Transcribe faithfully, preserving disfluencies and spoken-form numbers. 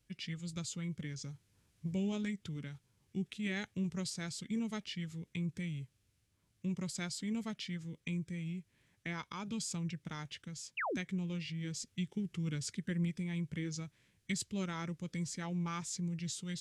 objetivos da sua empresa. Boa leitura. O que é um processo inovativo em T I? Um processo inovativo em T I é a adoção de práticas, tecnologias e culturas que permitem à empresa explorar o potencial máximo de sua